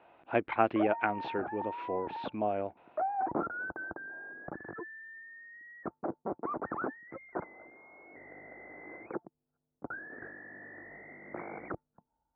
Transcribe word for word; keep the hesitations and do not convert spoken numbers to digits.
Hypatia answered with a forced smile.